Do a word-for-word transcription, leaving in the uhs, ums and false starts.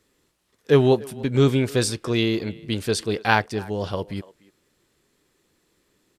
It will moving physically and being physically active will help you